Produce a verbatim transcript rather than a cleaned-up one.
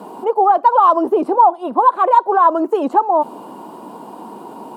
นี่กูเลยต้องรอมึงสี่ชั่วโมงอีกเพราะว่าคราวที่แล้วกูรอมึงสี่ชั่วโมง